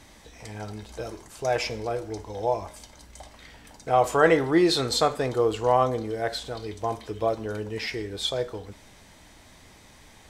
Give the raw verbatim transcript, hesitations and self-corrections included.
and that flashing light will go off. Now, if for any reason something goes wrong and you accidentally bump the button or initiate a cycle,